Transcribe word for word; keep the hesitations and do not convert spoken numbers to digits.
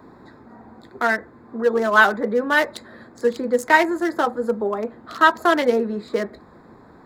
aren't really allowed to do much. So she disguises herself as a boy, hops on a Navy ship,